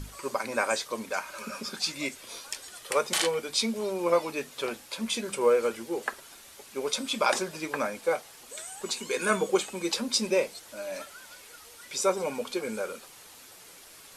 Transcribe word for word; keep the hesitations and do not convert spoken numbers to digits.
많이 나가실 겁니다. 솔직히 저 같은 경우에도 친구하고 이제 저 참치를 좋아해가지고 요거 참치 맛을 드리고 나니까 솔직히 맨날 먹고 싶은 게 참치인데 에, 비싸서 못 먹죠 맨날은.